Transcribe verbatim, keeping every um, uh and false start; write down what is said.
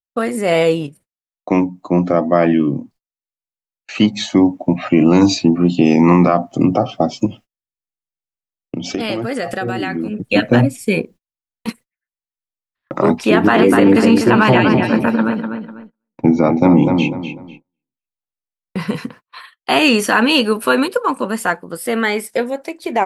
Pois é, e com, com trabalho fixo, com freelance, porque não dá, não tá fácil, né? Não sei é, como é que pois é, tá por trabalhar aí. com o que Aqui tá, aparecer. O que aqui aparecer pra gente trabalhar, a gente vai estar trabalhando. Exatamente. É isso, amigo. Foi muito bom conversar com você, mas eu vou ter que dar